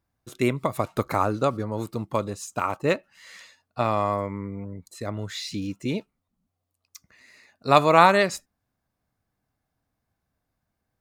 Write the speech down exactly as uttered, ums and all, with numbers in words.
il tempo, ha fatto caldo, abbiamo avuto un po' d'estate, um, siamo usciti. Lavorare...